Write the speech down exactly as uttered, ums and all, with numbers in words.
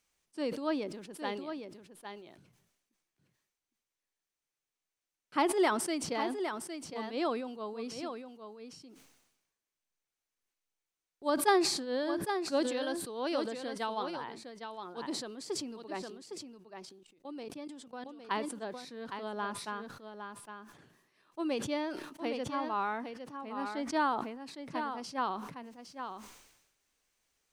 最多也就是三年，最多也就是三年。孩子两岁前，孩子两岁前，我没有用过微信，没有用过微信。我暂时，我暂时隔绝了所有的社交往来，社交往来。我对什么事情都不感兴趣，什么事情都不感兴趣。我每天就是关注孩子的吃喝拉撒，吃喝拉撒。我每天陪着他玩，陪着他玩，陪他睡觉，陪他睡觉，看着他笑，看着他笑。